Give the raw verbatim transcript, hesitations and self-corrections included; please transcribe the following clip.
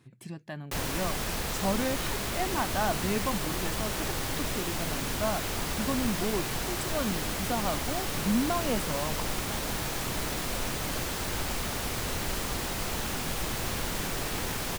드렸다는 거고요. 절을 할 때마다 매번 못해서 토독토독 소리가 나니까 이거는 뭐 통증은 구사하고 민망해서